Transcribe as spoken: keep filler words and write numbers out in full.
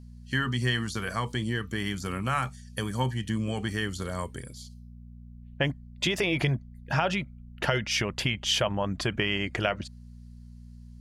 Here are behaviors that are helping, here are behaviors that are not, and we hope you do more behaviors that are helping us. And do you think you can, how do you coach or teach someone to be collaborative?